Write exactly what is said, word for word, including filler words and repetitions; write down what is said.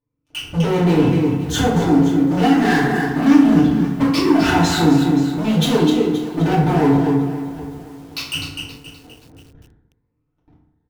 Bene, Tsoku, Lana, Nani, Burkina Faso, Niger, Gabon.